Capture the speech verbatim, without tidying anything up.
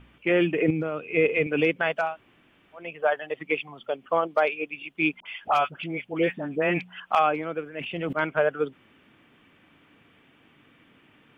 killed in the in the late night hours. His identification was confirmed by A D G P uh, Kashmir Police, and then uh, you know there was an exchange of gunfire that was